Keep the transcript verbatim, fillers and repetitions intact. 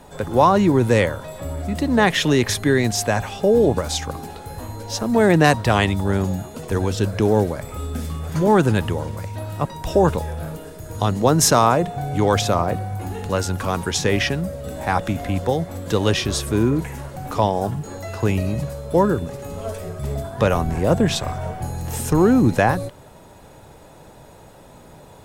But while you were there, you didn't actually experience that whole restaurant. Somewhere in that dining room, there was a doorway. More than a doorway, a portal. On one side, your side, pleasant conversation, happy people, delicious food, calm, clean, orderly. But on the other side, through that